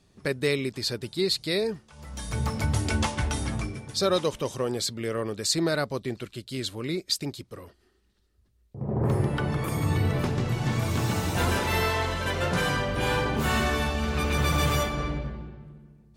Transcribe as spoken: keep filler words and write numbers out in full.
Πεντέλη της Αττικής και... σαράντα οκτώ χρόνια συμπληρώνονται σήμερα από την τουρκική εισβολή στην Κύπρο.